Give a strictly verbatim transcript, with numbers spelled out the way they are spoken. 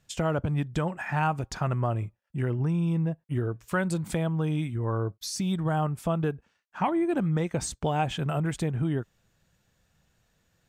startup and you don't have a ton of money, you're lean, your friends and family, your seed round funded, how are you going to make a splash and understand who you're